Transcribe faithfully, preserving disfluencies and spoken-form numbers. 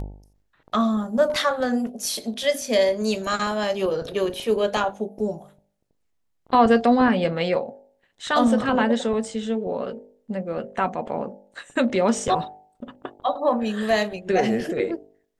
啊，那他们去之前，你妈妈有有去过大瀑布吗？哦，在东岸也没有。上次他来的嗯，时候，其实我那个大宝宝比较小。哦，明白明对白。对对，